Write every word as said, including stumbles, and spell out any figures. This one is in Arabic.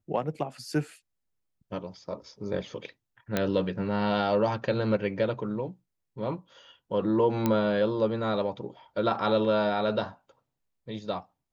وهنطلع في الصيف. خلاص خلاص زي الفل. احنا يلا بينا، انا اروح اكلم الرجاله كلهم. تمام. واقول لهم آه، يلا بينا على مطروح، لا على على دهب. ماليش دعوه.